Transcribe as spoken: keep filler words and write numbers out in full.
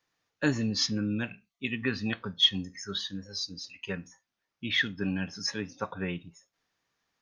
Ad nesnemmer irgazen iqeddcen deg tussna tasenselkamt i icudden ar tutlayt taqbaylit.